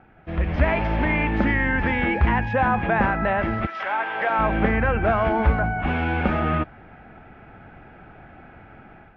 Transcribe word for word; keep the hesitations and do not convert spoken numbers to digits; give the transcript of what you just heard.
It takes me to the edge of madness, shut going alone.